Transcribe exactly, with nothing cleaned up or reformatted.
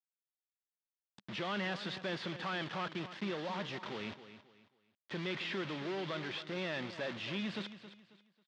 John has to spend some time talking theologically to make sure the world understands that Jesus